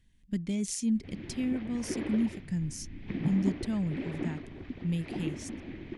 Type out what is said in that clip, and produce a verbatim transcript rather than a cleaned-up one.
but there seemed a terrible significance in the tone of that "make haste."